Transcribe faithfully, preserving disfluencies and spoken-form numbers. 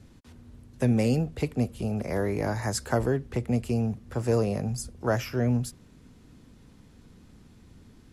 The main picnicking area has covered picnicking pavilions, restrooms,